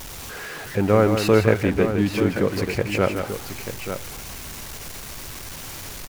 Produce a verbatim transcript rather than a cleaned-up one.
And I am so happy that you two got to catch up.